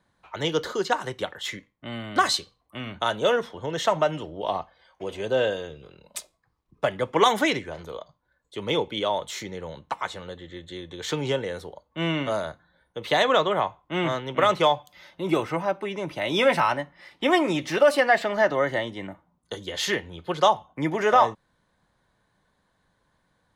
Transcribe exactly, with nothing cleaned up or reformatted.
打那个特价的点儿去，嗯，那行，嗯啊，你要是普通的上班族啊，我觉得本着不浪费的原则，就没有必要去那种大型的这这这这个生鲜连锁，嗯嗯，便宜不了多少，嗯，啊、你不让挑、嗯，有时候还不一定便宜，因为啥呢？因为你知道现在生菜多少钱一斤呢？也是你不知道，你不知道。呃